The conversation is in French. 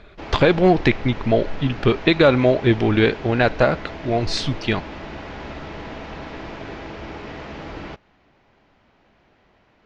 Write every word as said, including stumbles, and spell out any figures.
Très bon techniquement, il peut également évoluer en attaque ou en soutien.